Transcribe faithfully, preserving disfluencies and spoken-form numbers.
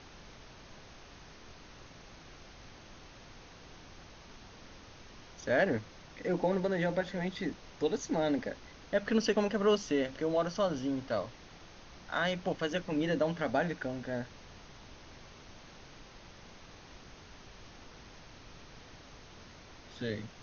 Sério? Eu como no bandejão praticamente toda semana, cara. É porque eu não sei como que é pra você, é porque eu moro sozinho e tal. Aí, pô, fazer comida dá um trabalho de cão, cara. Sei.